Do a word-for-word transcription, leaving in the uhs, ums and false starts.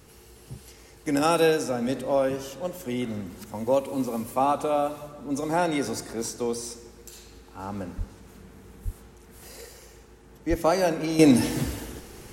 Gnade sei mit euch und Frieden von Gott, unserem Vater, unserem Herrn Jesus Christus. Amen. Wir feiern ihn